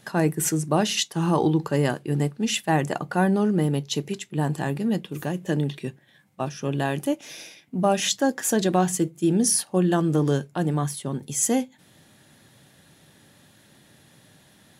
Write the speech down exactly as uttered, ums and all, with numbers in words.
Kaygısız Baş, Taha Ulukaya yönetmiş. Ferdi Akarnur, Mehmet Çepiç, Bülent Ergün ve Turgay Tanülkü başrollerde. Başta kısaca bahsettiğimiz Hollandalı animasyon ise